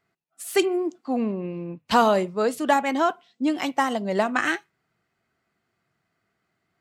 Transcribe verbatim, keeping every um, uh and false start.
sinh cùng thời với Judah Ben-Hur, nhưng anh ta là người La Mã.